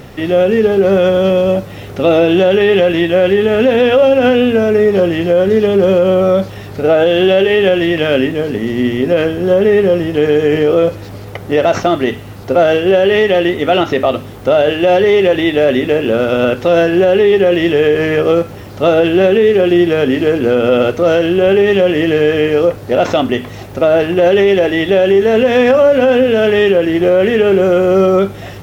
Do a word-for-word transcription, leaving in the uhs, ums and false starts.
Et rassembler. Et balancer, pardon. Et rassembler.